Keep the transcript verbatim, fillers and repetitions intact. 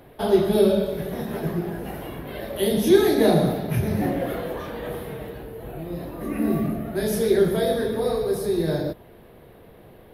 They could. And chewing gum. Let's see, her favorite quote, let's see, uh,